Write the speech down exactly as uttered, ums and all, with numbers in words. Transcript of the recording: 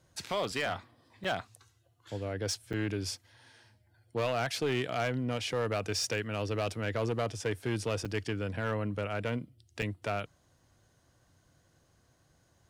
Suppose, yeah. Yeah. Although I guess food is... Well, actually, I'm not sure about this statement I was about to make. I was about to say food's less addictive than heroin, but I don't think that...